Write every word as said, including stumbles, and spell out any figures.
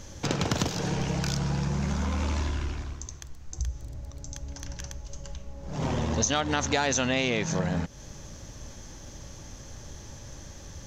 There's not enough guys on A A for him.